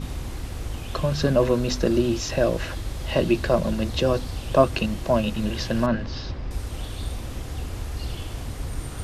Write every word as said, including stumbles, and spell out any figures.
Concern over Mister Lee's health had become a major talking point in recent months.